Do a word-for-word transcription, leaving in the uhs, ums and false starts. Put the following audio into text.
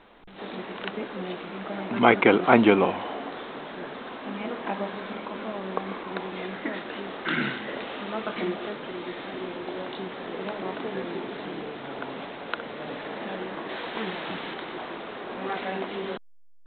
Michelangelo.